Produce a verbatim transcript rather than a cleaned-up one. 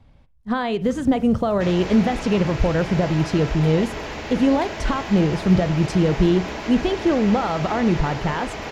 Hi, this is Megan Cloherty, investigative reporter for W T O P News. If you like top news from W T O P, we think you'll love our new podcast,